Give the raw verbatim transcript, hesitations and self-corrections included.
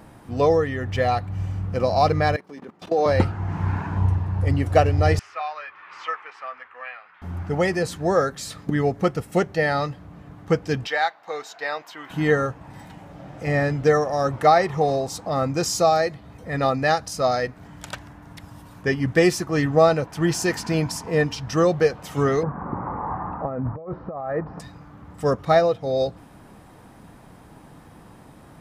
lower your jack, it'll automatically deploy and you've got a nice solid surface on the ground. The way this works, we will put the foot down, put the jack post down through here, and there are guide holes on this side and on that side that you basically run a three sixteenths inch drill bit through on both sides for a pilot hole.